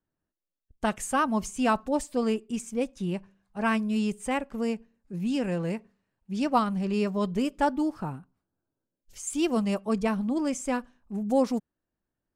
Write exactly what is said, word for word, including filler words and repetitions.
Так само всі апостоли і святі ранньої церкви вірили в Євангеліє води та духа. Всі вони одягнулися в Божу